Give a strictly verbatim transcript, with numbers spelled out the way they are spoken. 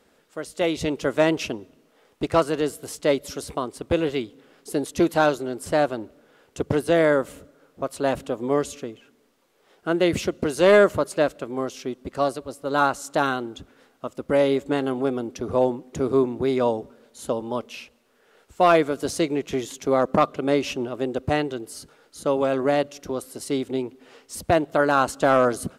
for state intervention, because it is the state's responsibility since two thousand seven to preserve what's left of Moore Street. And they should preserve what's left of Moore Street because it was the last stand of the brave men and women to whom, to whom we owe so much. Five of the signatories to our Proclamation of Independence, so well read to us this evening, spent their last hours